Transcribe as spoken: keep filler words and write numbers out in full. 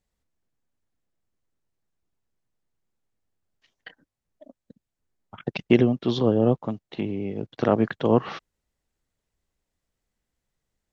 حكيتي لي وانت صغيرة كنت بتلعبي جيتار.